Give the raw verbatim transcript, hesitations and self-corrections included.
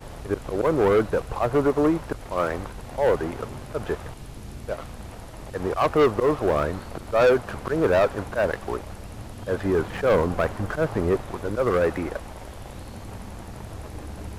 It is the one word that positively defines the quality of the subject, yeah. And the author of those lines desired to bring it out emphatically, as he has shown by contrasting it with another idea.